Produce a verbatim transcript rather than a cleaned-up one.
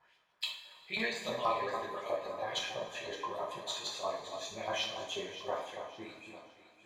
Here's the model of the National Geographic Society's National Geographic Week.